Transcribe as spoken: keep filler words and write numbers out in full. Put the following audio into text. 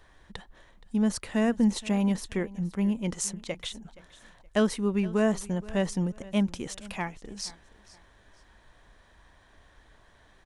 You must curb and strain your spirit and bring it into subjection, else you will be worse than a person with the emptiest of characters.